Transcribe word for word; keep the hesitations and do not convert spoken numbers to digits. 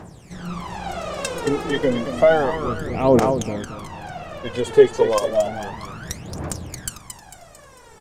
You can fire it without it. It just takes a lot longer.